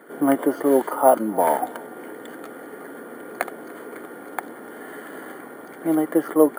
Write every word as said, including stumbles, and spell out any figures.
like this little cotton ball. And like this little